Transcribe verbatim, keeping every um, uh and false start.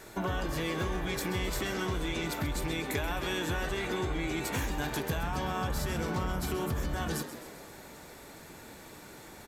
Bardziej lubić mnie się nudzić, pić mnie kawy rzadziej gubić. Naczytałaś się romansów, nawet